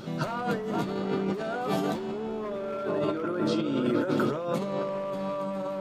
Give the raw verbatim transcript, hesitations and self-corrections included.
Hallelujah, for the good achieve across.